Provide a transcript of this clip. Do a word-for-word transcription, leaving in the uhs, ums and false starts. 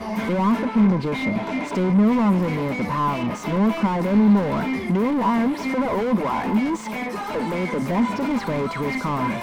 The African magician stayed no longer near the palace, nor cried any more, "New lamps for the old ones," but made the best of his way to his car.